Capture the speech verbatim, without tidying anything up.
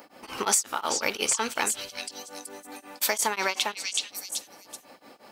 Most of all, where do you come from? First time I read Trump.